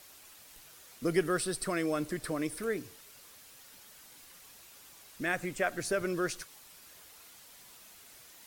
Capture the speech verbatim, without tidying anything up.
Look at verses twenty-one through twenty-three. Matthew chapter seven, verse twenty.